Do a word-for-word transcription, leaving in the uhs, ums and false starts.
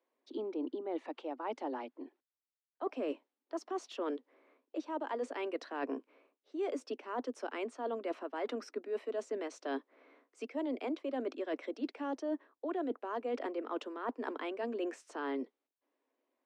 Ihnen den E-Mail-Verkehr weiterleiten. Okay, das passt schon. Ich habe alles eingetragen. Hier ist die Karte zur Einzahlung der Verwaltungsgebühr für das Semester. Sie können entweder mit Ihrer Kreditkarte oder mit Bargeld an dem Automaten am Eingang links zahlen.